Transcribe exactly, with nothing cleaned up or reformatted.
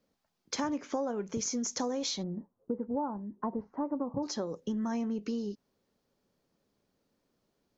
Tannic followed this installation with one at the Sagamore Hotel in Miami Beach.